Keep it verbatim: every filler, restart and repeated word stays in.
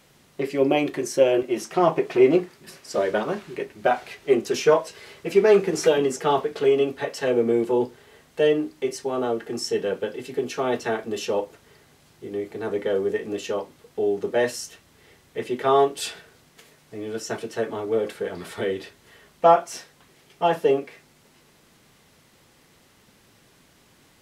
If your main concern is carpet cleaning, sorry about that, get back into shot. If your main concern is carpet cleaning, pet hair removal, then it's one I would consider. But if you can try it out in the shop, you know, you can have a go with it in the shop, all the best. If you can't, then you'll just have to take my word for it, I'm afraid. But I think